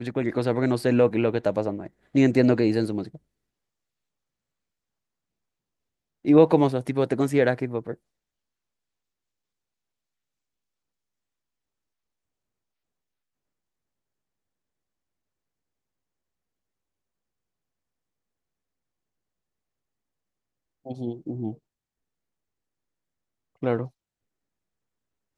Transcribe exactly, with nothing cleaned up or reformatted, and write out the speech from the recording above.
decir cualquier cosa porque no sé lo que, lo que está pasando ahí. Ni entiendo qué dicen su música. ¿Y vos cómo sos? Tipo, ¿te consideras K-popper? Ujú, ujú, claro.